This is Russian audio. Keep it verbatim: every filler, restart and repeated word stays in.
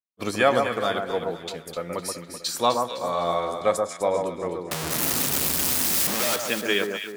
Друзья, вы на канале Пробовки. С вами Максим Вячеслав. Здравствуйте, Слава, доброе утро. Да, всем привет.